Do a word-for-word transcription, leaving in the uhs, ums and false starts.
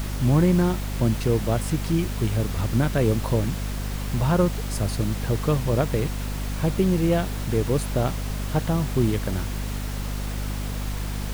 ᱢᱚᱬᱮᱱᱟᱜ ᱯᱚᱧᱪᱚ ᱵᱟᱨᱥᱤᱠᱤ ᱩᱭᱦᱟᱹᱨ ᱵᱷᱟᱵᱽᱱᱟ ᱛᱟᱭᱚᱢ ᱠᱷᱚᱱ ᱵᱷᱟᱨᱚᱛ ᱥᱟᱥᱚᱱ ᱴᱷᱟᱹᱣᱠᱟᱹ ᱦᱚᱨᱟᱛᱮ ᱦᱟᱹᱴᱤᱧ ᱨᱮᱭᱟᱜ ᱵᱮᱵᱚᱥᱛᱟ ᱦᱟᱛᱟᱣ ᱦᱩᱭ ᱟᱠᱟᱱᱟ ᱾